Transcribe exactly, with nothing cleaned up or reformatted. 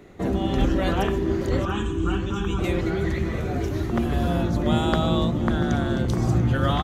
As well as Gerard.